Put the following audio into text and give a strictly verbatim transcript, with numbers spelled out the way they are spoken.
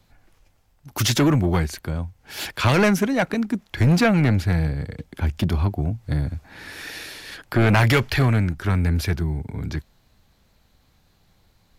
구체적으로 뭐가 있을까요? 가을 냄새는 약간 그 된장 냄새 같기도 하고, 예. 그 낙엽 태우는 그런 냄새도 이제